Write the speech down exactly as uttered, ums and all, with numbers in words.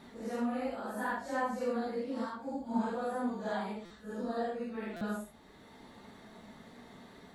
त्याच्यामुळे सातच्या आत जेवण देखील हा खूप महत्त्वाचा मुद्दा आहे. जर तुम्हाला